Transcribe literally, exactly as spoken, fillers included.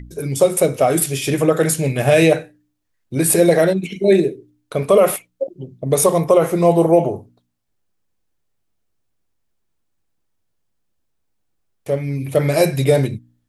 المسلسل بتاع يوسف الشريف اللي هو كان اسمه النهايه، لسه قايل لك عليه من شويه. كان طالع فيه، بس هو كان طالع فيه ان هو دور روبوت. كان كان مأدي جامد.